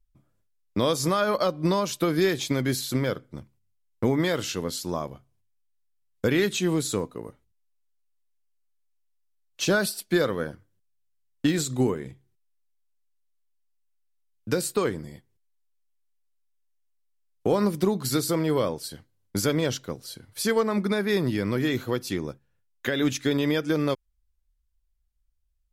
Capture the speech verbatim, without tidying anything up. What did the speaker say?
Но знаю одно, что вечно бессмертно. Умершего слава. Речи Высокого. Часть первая. Изгои. Достойные. Он вдруг засомневался, замешкался. Всего на мгновение, но ей хватило. Колючка немедленно